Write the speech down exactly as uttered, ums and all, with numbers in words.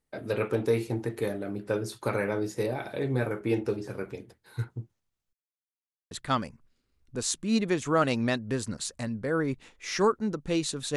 De repente hay gente que a la mitad de su carrera dice, ay, me arrepiento y se arrepiente. Is coming. The speed of his running meant business, and Barry shortened the pace of